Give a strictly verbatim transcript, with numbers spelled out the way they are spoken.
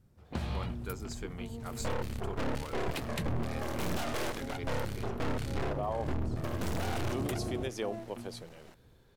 Und das ist für mich absolut total geraucht. Möglichst finde ich sehr unprofessionell.